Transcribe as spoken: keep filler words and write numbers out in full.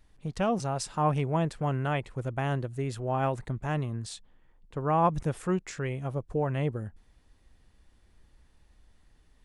He tells us how he went one night with a band of these wild companions to rob the fruit tree of a poor neighbor.